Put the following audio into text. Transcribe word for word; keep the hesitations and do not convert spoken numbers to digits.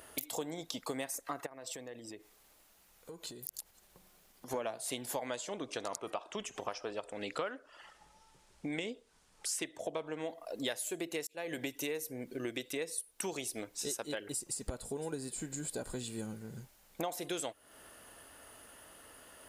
électronique et commerce internationalisé. Ok. Voilà, c'est une formation, donc il y en a un peu partout, tu pourras choisir ton école, mais c'est probablement, il y a ce B T S là et le B T S, le B T S tourisme, ça et, s'appelle. Et, et c'est pas trop long les études juste, après j'y viens. Je... Non, c'est deux ans.